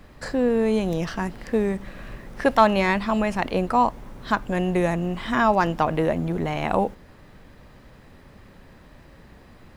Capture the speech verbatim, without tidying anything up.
คืออย่างนี้ค่ะคือคือตอนนี้ทางบริษัทเองก็หักเงินเดือนห้าวันต่อเดือนอยู่แล้ว